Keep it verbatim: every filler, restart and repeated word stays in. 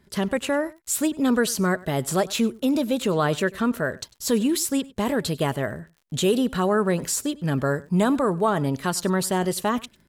Temperature? Sleep Number smart beds let you individualize your comfort, so you sleep better together. J D Power ranks Sleep Number number one in customer satisfaction.